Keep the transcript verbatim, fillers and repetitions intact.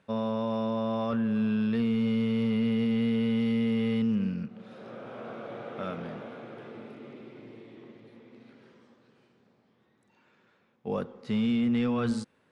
Amin. Wat-tini waz